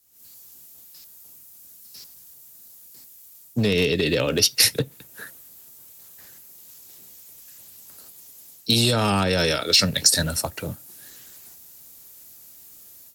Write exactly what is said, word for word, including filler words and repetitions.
Ne, ne, der auch nicht. Ja, ja, ja, das ist schon 'n externer Faktor.